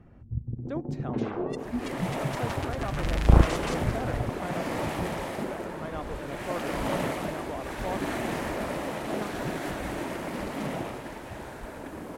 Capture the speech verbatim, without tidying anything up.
Don't tell me. Like, pineapple makes it better. Pineapple makes pineapple in a quarter. Pineapple on a quarter.